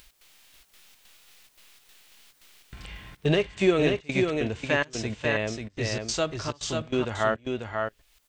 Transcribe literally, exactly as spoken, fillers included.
The next view I'm going to take you through in the FAST exam is the subconscious view of the heart.